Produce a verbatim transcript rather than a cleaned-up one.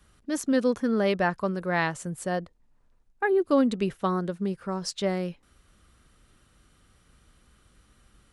Miss Middleton lay back on the grass and said, "Are you going to be fond of me, Crossjay?"